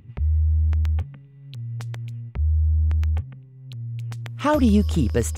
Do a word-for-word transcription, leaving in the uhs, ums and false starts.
How do you keep a